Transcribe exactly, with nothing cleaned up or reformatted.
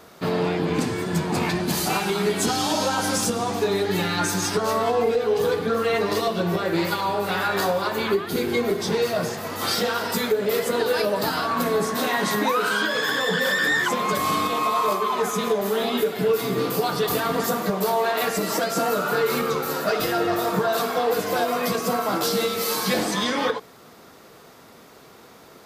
I need a tall glass of something nice and strong, little liquor and loving, baby, all night long. I need a kick in the chest, shot to the head, a little hot man smash, feel shake, no hip. Some tequila, margarita, senorita, pretty. Wash it down with some Corona and some sex on the beach. A yellow umbrella for this fella kiss on my cheek. Just you and